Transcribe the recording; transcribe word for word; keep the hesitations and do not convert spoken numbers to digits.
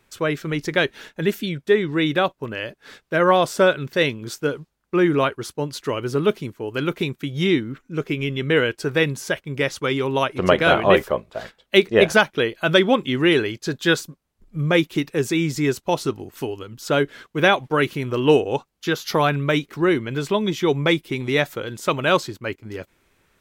way for me to go. And if you do read up on it, there are certain things that blue light response drivers are looking for. They're looking for you looking in your mirror to then second guess where you're likely to, to make go. That eye if, contact. E- yeah. Exactly. And they want you really to just make it as easy as possible for them. So without breaking the law, just try and make room. And as long as you're making the effort and someone else is making the effort,